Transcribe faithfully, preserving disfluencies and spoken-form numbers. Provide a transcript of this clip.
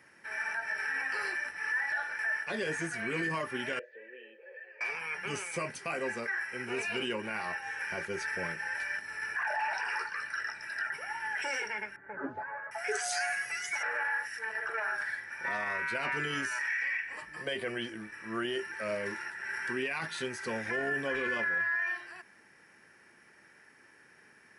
I guess it's really hard for you guys to read the subtitles in this video now, at this point. uh, Japanese making re re uh, reactions to a whole nother level.